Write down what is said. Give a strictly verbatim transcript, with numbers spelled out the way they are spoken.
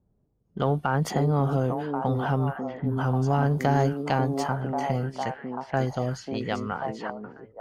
老闆請我去紅磡紅磡灣街間餐廳食西多士飲奶茶